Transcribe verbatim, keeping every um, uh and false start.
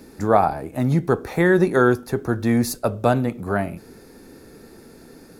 dry, and you prepare the earth to produce abundant grain.